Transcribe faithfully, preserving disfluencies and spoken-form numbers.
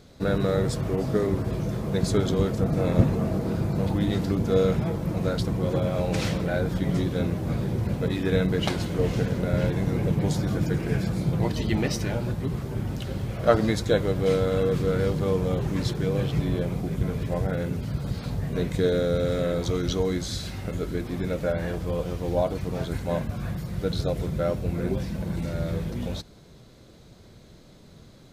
Men uh, gesproken, ik denk sowieso heeft dat uh, een goede invloed, uh, want hij is toch wel uh, een leiderfiguur en bij iedereen een beetje gesproken en uh, ik denk dat het een positief effect heeft. Word je gemist hè, aan de ploeg? Ja, gemist, kijk, we hebben, we hebben heel veel uh, goede spelers die hem goed kunnen vervangen en ik denk uh, sowieso is, en dat weet iedereen, dat hij heel veel, heel veel waarde voor ons heeft, maar dat is dan voorbij op het moment. En, uh,